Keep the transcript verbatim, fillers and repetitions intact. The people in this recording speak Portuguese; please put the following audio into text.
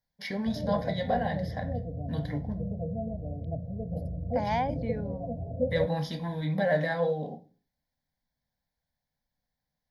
Filme ensinou a fazer baralho, sabe, no truco. Sério? Eu consigo embaralhar o